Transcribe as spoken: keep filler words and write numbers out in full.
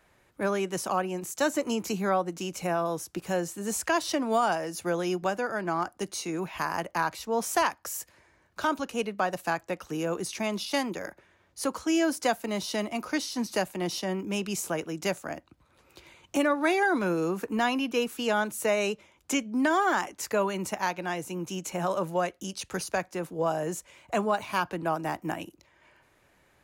Really, this audience doesn't need to hear all the details because the discussion was really whether or not the two had actual sex, complicated by the fact that Cleo is transgender. So Cleo's definition and Christian's definition may be slightly different. In a rare move, ninety Day Fiancé did not go into agonizing detail of what each perspective was and what happened on that night.